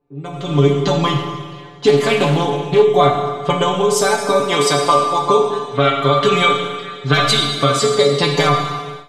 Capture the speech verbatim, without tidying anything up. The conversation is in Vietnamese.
Nông thôn mới thông minh, triển khai đồng bộ, hiệu quả, phấn đấu mỗi xã có nhiều sản phẩm ô cốp và có thương hiệu, giá trị và sức cạnh tranh cao.